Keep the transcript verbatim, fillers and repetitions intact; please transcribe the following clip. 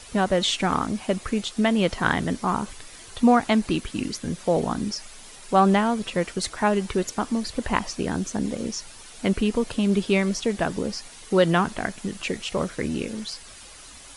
Jabez Strong had preached many a time and oft to more empty pews than full ones, while now the church was crowded to its utmost capacity on Sundays, and people came to hear Mister Douglas, who had not darkened a church door for years.